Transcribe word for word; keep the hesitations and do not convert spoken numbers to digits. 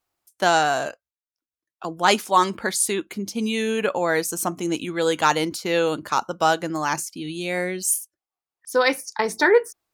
the a lifelong pursuit continued, or is this something that you really got into and caught the bug in the last few years? So I, I started